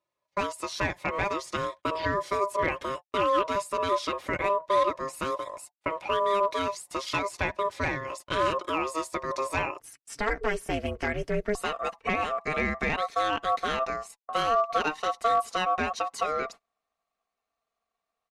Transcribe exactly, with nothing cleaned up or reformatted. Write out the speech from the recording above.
Place a shop for Mother's Day in Whole Foods Market. They're your destination for unbeatable savings. From premium gifts to show-stopping flowers and irresistible desserts. Start by saving thirty-three percent with Prime on all body care and candles. Then get a fifteen stem bunch of tulips